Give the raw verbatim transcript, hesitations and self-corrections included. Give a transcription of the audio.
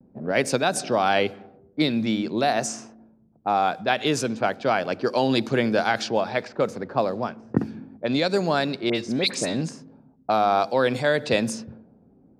right? So that's dry. In the less, uh, that is in fact dry. Like you're only putting the actual hex code for the color once. And the other one is mixins, uh, or inheritance.